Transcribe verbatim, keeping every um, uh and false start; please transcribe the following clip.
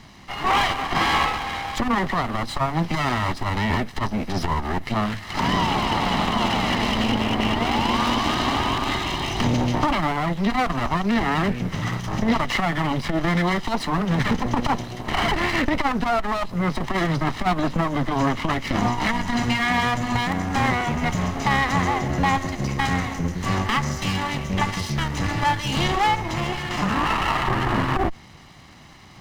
So I replied about Simon. No, Tony, it doesn't deserve a reply. Anyway, I can get out of that one, you know. You gotta try and get on T V anyway, if possible, haven't you? It comes down to us and the Supremes, the fabulous number called Reflection. I see a reflection of you and me.